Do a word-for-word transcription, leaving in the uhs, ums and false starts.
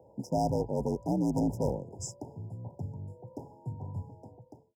travel over uneven floors.